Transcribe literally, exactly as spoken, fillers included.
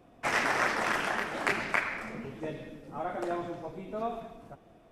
Bien, ahora cambiamos un poquito.